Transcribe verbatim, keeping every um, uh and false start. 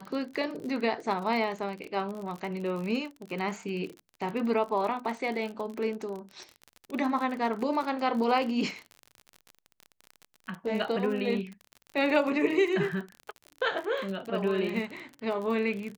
Aku kan juga sama ya, sama kayak kamu makan Indomie pakai nasi. Tapi beberapa orang pasti ada yang komplain tuh, "Udah makan karbo, makan karbo lagi." Aku Ada yang nggak peduli. komplain. Ya nggak peduli. Nggak Nggak peduli. boleh, nggak boleh gitu.